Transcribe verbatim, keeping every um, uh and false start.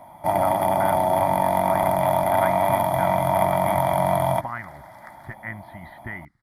Final to N C State.